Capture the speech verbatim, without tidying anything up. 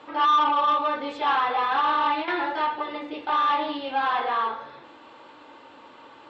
का हो मधुशाला, यहाँ का फन सिपाही वाला।